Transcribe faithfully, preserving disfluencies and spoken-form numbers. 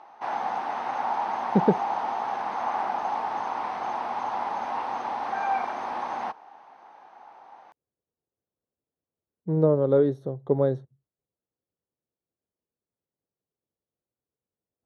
No, no la he visto. ¿Cómo es?